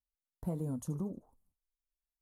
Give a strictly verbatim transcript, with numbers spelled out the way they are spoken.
Palæontolog